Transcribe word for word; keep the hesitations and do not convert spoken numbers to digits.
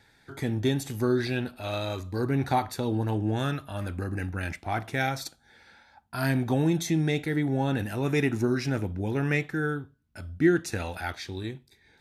Condensed version of Bourbon Cocktail one oh one on the Bourbon and Branch podcast. I'm going to make everyone an elevated version of a Boilermaker, a beer till actually,